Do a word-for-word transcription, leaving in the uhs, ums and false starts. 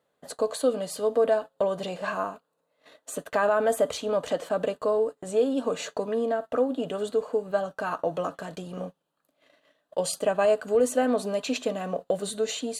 Z koksovny Svoboda Oldřich H. Setkáváme se přímo před fabrikou, z jejíhož komína proudí do vzduchu velká oblaka dýmu. Ostrava je kvůli svému znečištěnému ovzduší